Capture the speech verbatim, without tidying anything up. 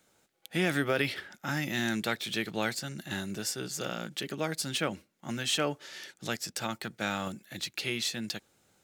Hey everybody, I am Doctor Jacob Larson, and this is uh, Jacob Larson Show. On this show, we'd like to talk about education, technology,